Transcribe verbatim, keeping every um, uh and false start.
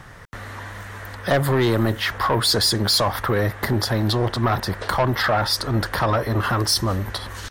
Every image processing software contains automatic contrast and color enhancement.